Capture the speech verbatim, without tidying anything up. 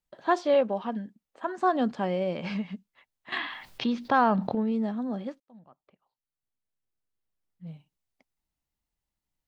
사실 뭐 한 삼사 년 차에 비슷한 고민을 한 번 했었던 것 같아요. 네.